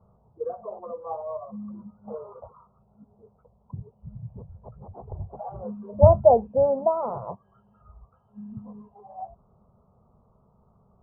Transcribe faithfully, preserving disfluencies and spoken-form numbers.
Yeah, that's on one of my, uh, what they do now?